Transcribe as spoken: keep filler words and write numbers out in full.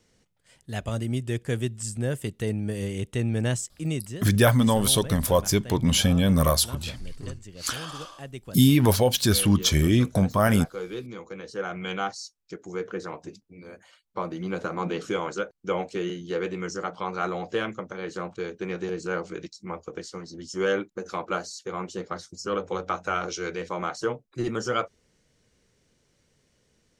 La pandemie de covid dix-neuf était une, était une menace inédite. Видяхме много висока инфлация по отношение на разходи. И в общия случай компании pandémie, notamment d'influenza. Donc, il y avait des mesures à prendre à long terme, comme par exemple tenir des réserves d'équipements de protection visuelle, mettre en place différentes infrastructures là, pour le partage d'informations. Les mesures à